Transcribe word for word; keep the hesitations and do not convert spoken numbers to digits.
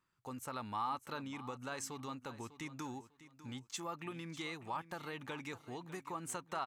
ಒಂದ್ಸಲ ಮಾತ್ರ ನೀರ್ ಬದಲಾಯಿಸೋದು ಅಂತ ಗೊತ್ತಿದ್ದು ನಿಜವಾಗ್ಲೂ ನಿಮ್ಗೆ ವಾಟರ್ ರೈಡ್ಗಳಿಗೆ ಹೋಗ್ಬೇಕು ಅನ್ಸತ್ತಾ?